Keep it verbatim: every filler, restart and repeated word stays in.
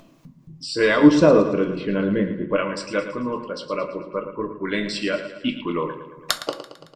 Se ha usado tradicionalmente para mezclar con otras para aportar corpulencia y color.